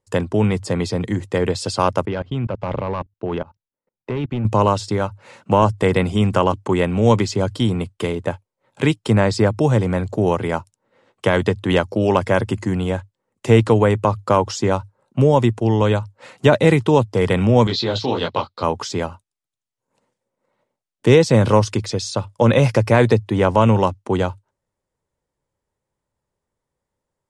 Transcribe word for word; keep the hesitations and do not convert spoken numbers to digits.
tuotteiden punnitsemisen yhteydessä saatavia hintatarralappuja, teipin palasia, vaatteiden hintalappujen muovisia kiinnikkeitä, rikkinäisiä puhelimen kuoria, käytettyjä kuulakärkikyniä, takeaway-pakkauksia, muovipulloja ja eri tuotteiden muovisia suojapakkauksia. W C:n roskiksessa on ehkä käytettyjä vanulappuja,